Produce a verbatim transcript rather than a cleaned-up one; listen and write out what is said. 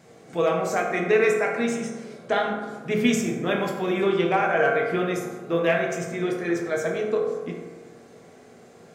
podamos atender esta crisis tan difícil. No hemos podido llegar a las regiones donde ha existido este desplazamiento y